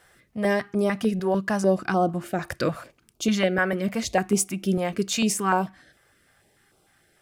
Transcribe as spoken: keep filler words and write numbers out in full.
na nejakých dôkazoch alebo faktoch. Čiže máme nejaké štatistiky, nejaké čísla,